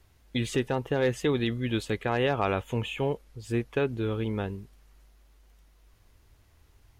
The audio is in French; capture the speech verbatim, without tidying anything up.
Il s'est intéressé au début de sa carrière à la fonction zêta de Riemann.